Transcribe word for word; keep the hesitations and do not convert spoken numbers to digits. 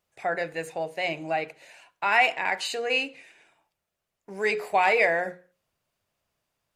part of this whole thing. Like, I actually require